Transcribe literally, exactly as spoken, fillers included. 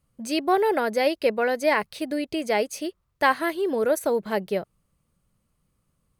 ଜୀବନ ନ ଯାଇ କେବଳ ଯେ ଆଖି ଦୁଇଟି ଯାଇଛି, ତାହା ହିଁ ମୋର ସୌଭାଗ୍ୟ ।